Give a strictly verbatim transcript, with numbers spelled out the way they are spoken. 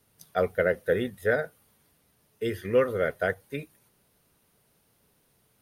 El caracteritza és l'ordre tàctic.